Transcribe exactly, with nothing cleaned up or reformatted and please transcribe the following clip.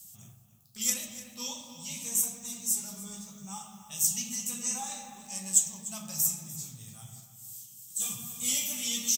Clear है? तो ये कह सकते हैं कि सी डब्ल्यू एच अपना एसिडिक नेचर दे रहा है, एन एच टू अपना बेसिक नेचर दे रहा है। चलो एक रिएक्शन